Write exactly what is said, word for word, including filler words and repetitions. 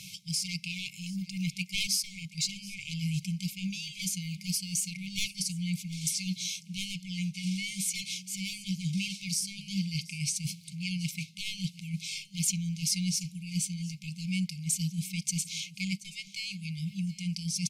O sea que adulto en este caso, apoyando a las distintas familias, en el caso de Cerro Largo, según la información dada por la Intendencia, serán unas dos mil personas las que se estuvieron afectadas por las inundaciones ocurridas en el departamento en esas dos fechas que les comenté, y bueno, I U T E entonces